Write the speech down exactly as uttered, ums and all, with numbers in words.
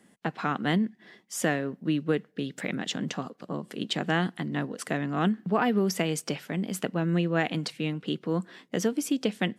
apartment, so we would be pretty much on top of each other and know what's going on. What I will say is different is that when we were interviewing people, there's obviously different